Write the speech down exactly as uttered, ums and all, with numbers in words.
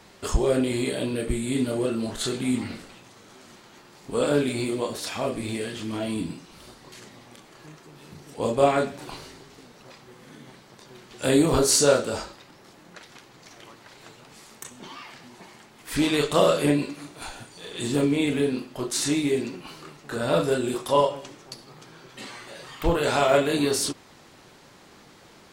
إخوانه النبيين والمرسلين وآله وأصحابه أجمعين، وبعد. أيها السادة، في لقاء جميل قدسي كهذا اللقاء طرح علي السؤال